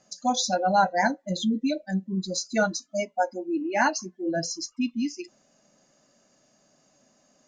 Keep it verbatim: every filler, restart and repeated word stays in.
L'escorça de l'arrel és útil en congestions hepatobiliars i colecistitis i